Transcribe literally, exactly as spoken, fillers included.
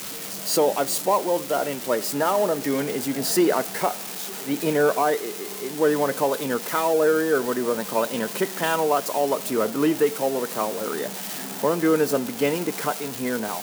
So I've spot welded that in place. Now what I'm doing is, you can see I've cut the inner, I, whether you want to call it inner cowl area or what do you want to call it, inner kick panel, that's all up to you. I believe they call it a cowl area. What I'm doing is I'm beginning to cut in here now.